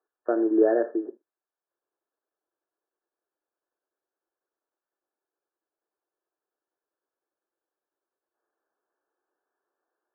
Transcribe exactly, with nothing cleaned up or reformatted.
familiar así.